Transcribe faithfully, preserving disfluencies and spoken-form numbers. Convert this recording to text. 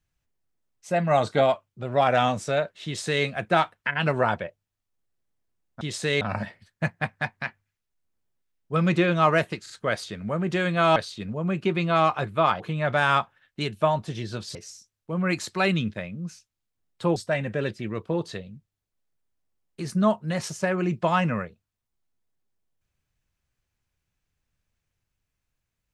Semira's got the right answer. She's seeing a duck and a rabbit. She's seeing... All right. When we're doing our ethics question, when we're doing our question, when we're giving our advice, talking about the advantages of this, when we're explaining things, talk sustainability reporting is not necessarily binary.